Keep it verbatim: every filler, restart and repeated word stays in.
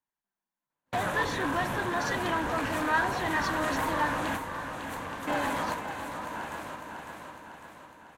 Estos supuestos no se vieron confirmados en las investigaciones.